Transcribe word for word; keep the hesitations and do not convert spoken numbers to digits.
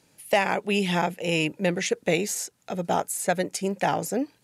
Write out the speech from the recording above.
that we have a membership base of about seventeen thousand.